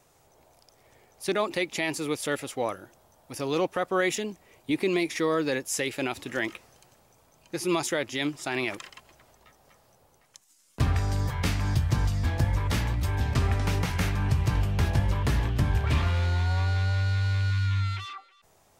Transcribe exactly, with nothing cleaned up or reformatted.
So don't take chances with surface water. With a little preparation, you can make sure that it's safe enough to drink. This is Muskrat Jim signing out.